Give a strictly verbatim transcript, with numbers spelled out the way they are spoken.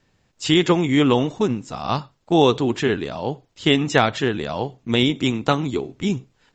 其中鱼龙混杂、过度治疗、天价治疗、没病当有病，